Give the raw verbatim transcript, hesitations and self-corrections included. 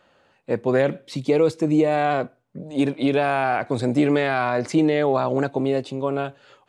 Eh, poder, si quiero este día ir, ir a consentirme al cine o a una comida chingona